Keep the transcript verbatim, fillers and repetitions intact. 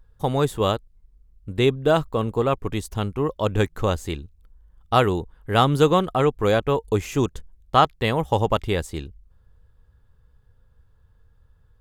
সময়ছোৱাত দেৱদাস কণকলা প্ৰতিষ্ঠানটোৰ অধ্যক্ষ আছিল, আৰু ৰামজগন আৰু প্ৰয়াত অচ্যুথ তাত তেওঁৰ সহপাঠী আছিল।